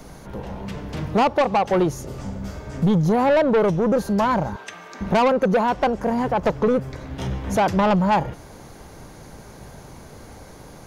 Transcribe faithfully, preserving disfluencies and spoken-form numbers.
Lapor Pak Polisi, di Jalan Borobudur Semarang rawan kejahatan kreak atau klit saat malam hari.